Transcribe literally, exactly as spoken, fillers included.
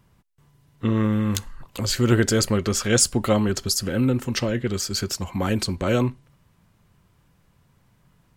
Also ich würde jetzt erstmal das Restprogramm jetzt bis zur W M nennen von Schalke. Das ist jetzt noch Mainz und Bayern.